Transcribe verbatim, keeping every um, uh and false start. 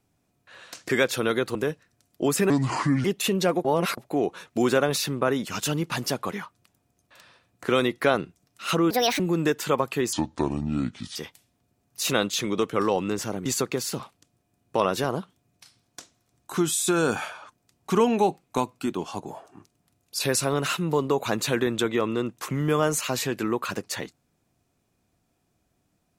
그가 저녁에 돈데 옷에는 이 튄 자국 원합고 모자랑 신발이 여전히 반짝거려. 그러니깐 하루 종일 한 군데 틀어박혀 있었다는 얘기지. 친한 친구도 별로 없는 사람이 있었겠어. 뻔하지 않아? 글쎄, 그런 것 같기도 하고. 세상은 한 번도 관찰된 적이 없는 분명한 사실들로 가득 차 있다.